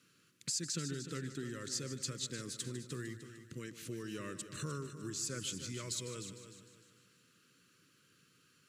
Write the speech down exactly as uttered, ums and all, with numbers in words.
six hundred thirty-three yards, seven touchdowns, twenty-three point four yards per reception. He also has